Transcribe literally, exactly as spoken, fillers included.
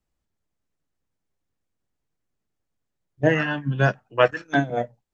لا يا عم لا، وبعدين